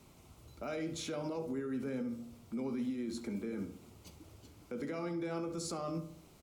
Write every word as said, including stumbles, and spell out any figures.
Age shall not weary them, nor the years condemn. At the going down of the sun,